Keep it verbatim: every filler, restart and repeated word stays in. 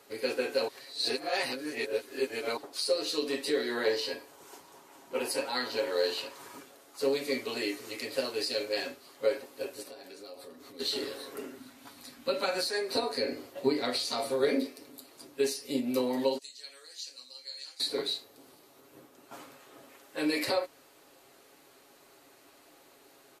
because that the you know, social deterioration, but it's in our generation. So we can believe, you can tell this young man, right, that the time is now for Mashiach. But by the same token, we are suffering this enormous degeneration among our youngsters. And they come